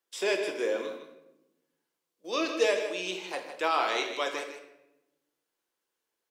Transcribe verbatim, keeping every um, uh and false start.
said to them, "Would that we had died by the